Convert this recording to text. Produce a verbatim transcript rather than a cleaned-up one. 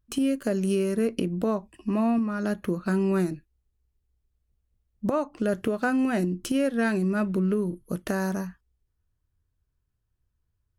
tye ka lyere i bok mo ma latuke angwen. Bok latuke angwen tye rangi ma bulu otara.